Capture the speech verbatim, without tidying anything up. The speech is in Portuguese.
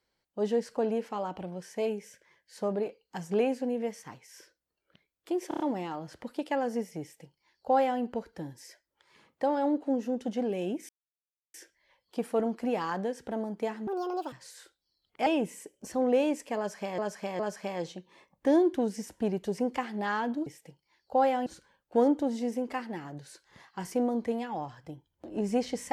Hoje eu escolhi falar para vocês sobre as leis universais. Quem são elas? Por que que elas existem? Qual é a importância? Então é um conjunto de leis que foram criadas para manter a harmonia no universo. Leis são leis que elas, elas, elas regem tanto os espíritos encarnados, qual é a, quanto os desencarnados. Assim mantém a ordem. Existe